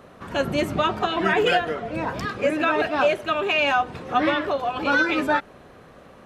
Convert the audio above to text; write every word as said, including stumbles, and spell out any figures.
Cause this barcode right here, yeah. it's gonna it's gonna have a barcode on his pants.